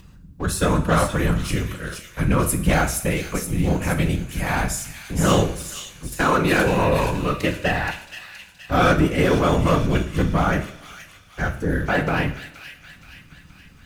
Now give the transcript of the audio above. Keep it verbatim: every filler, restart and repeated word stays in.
We're selling property on Jupiter. I know it's a gas state, but you won't have any gas hills. I'm telling you. Whoa, look at that. Uh, the A O L hub went goodbye after. Bye-bye.